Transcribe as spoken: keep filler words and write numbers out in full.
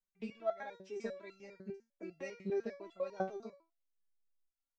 Deal वगैरह अच्छी चल रही है, देख लेते कुछ हो जाता तो।